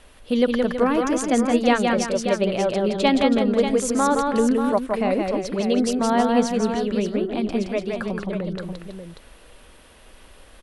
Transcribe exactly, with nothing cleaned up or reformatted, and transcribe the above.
He looked the brightest and the youngest of living elderly gentlemen, with his smart blue frock coat, his winning smile, his ruby ring, and his ready compliment.